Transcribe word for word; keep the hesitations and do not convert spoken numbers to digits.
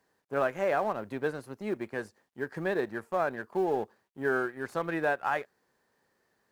they're like, hey, I want to do business with you because you're committed, you're fun, you're cool, you're you're somebody that I